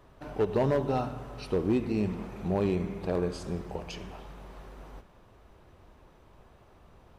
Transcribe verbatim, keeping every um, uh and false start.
od onoga što vidim mojim telesnim očima.